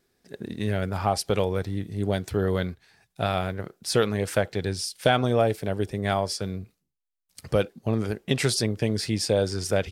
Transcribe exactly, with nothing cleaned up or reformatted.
you know, in the hospital that he, he went through, and uh, certainly affected his family life and everything else. And, but one of the interesting things he says is that